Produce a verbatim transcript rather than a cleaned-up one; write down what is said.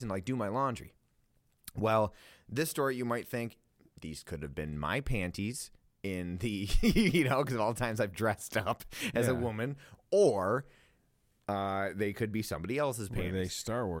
and like do my laundry. Well, this story, you might think these could have been my panties in the, you know, because of all the times I've dressed up as yeah. a woman, or uh, they could be somebody else's panties. Were they Star Wars